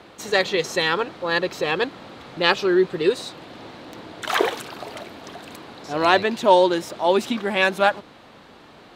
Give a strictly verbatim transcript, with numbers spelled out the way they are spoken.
This is actually a salmon, Atlantic salmon, naturally reproduce. And what I've been told is always keep your hands wet.